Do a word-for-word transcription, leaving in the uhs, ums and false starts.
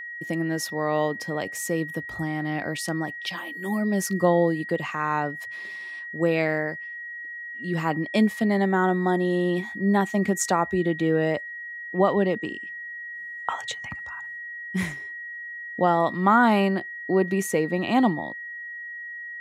in this world to like save the planet or some like ginormous goal you could have where you had an infinite amount of money, nothing could stop you to do it, what would it be? I'll let you think about it. Well, mine would be saving animals.